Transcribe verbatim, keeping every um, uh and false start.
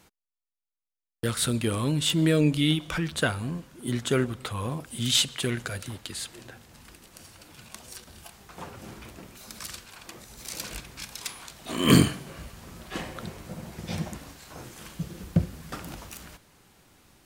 약성경 신명기 팔 장 일 절부터 이십 절까지 읽겠습니다.